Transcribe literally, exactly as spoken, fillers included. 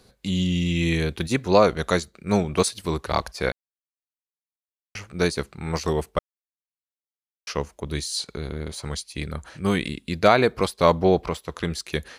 І тоді була якась, ну, досить велика акція. Десь я, можливо, вперше йшов кудись е, самостійно. Ну і, і далі просто або просто кримські